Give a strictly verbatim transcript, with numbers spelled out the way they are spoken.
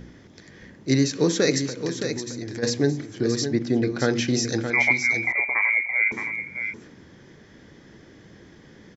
It is also expected also to boost investment flows between the countries and countries and